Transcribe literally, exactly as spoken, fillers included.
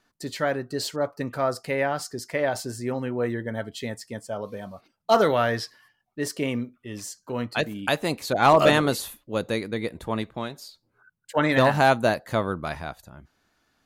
to try to disrupt and cause chaos, because chaos is the only way you're going to have a chance against Alabama. Otherwise, this game is going to I th- be. I think so. Alabama's ugly. What they they're getting twenty points. Twenty. And They'll a half. have that covered by halftime.